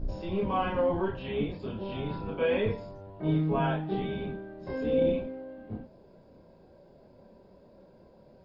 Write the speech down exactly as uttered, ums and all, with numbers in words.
C minor over G, so G's the bass, E flat, G, C,